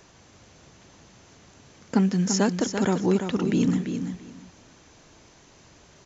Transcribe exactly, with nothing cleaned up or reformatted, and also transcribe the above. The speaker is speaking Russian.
Конденсатор паровой турбины.